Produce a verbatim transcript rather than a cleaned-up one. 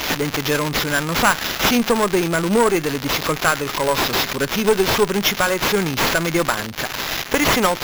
Presidente Geronzi un anno fa, sintomo dei malumori e delle difficoltà del colosso assicurativo e del suo principale azionista Mediobanca. Per il Sinop